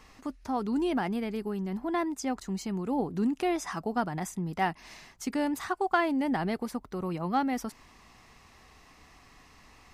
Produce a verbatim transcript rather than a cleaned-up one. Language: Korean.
부터 눈이 많이 내리고 있는 호남 지역 중심으로 눈길 사고가 많았습니다. 지금 사고가 있는 남해고속도로 영암에서